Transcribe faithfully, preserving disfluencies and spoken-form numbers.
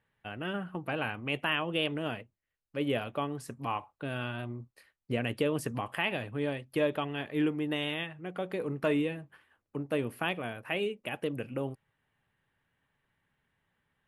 Ờ, nó không phải là meta của game nữa rồi. Bây giờ con support ờ, dạo này chơi con support khác rồi Huy ơi, chơi con ờ, Illumina á, nó có cái ulti á, ulti một phát là thấy cả team địch luôn.